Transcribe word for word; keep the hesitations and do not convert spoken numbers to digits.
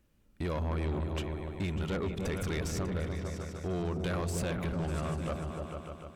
Jag har gjort inre upptäcktresande och det har säkert många andra.